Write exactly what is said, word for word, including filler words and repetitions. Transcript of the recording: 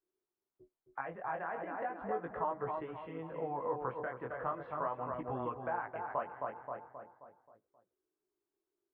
I, I, I think that's where the conversation or, or perspective comes from when people look back. It's like, like, like, like, like, like, like